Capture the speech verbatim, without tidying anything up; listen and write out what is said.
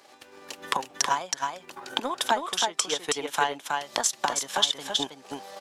Punkt drei. Notfallkuscheltier für den Fall, dass beide verschwinden.